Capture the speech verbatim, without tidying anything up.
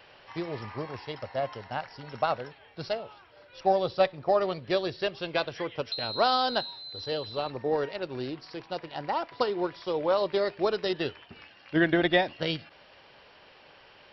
Field was in brutal shape, but that did not seem to bother DeSales. Scoreless second quarter when Gilly Simpson got the short touchdown run. DeSales is on the board, ended the lead, six nothing. And that play worked so well, Derek. What did they do? They're going to do it again. They